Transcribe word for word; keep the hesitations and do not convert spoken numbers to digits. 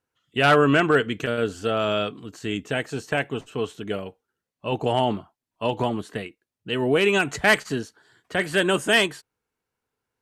Yeah, I remember it because, uh, let's see, Texas Tech was supposed to go. Oklahoma, Oklahoma State. They were waiting on Texas. Texas said, no thanks.